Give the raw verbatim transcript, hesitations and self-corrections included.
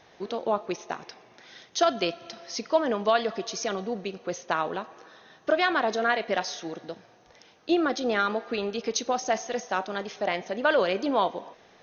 o acquistato. Ciò detto, siccome non voglio che ci siano dubbi in quest'Aula, proviamo a ragionare per assurdo. Immaginiamo quindi che ci possa essere stata una differenza di valore e di nuovo